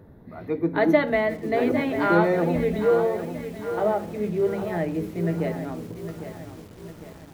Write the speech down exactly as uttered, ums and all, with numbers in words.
अच्छा मैं नहीं नहीं आपकी वीडियो अब आपकी वीडियो नहीं आ रही है, इसलिए मैं कह रही हूँ आपको।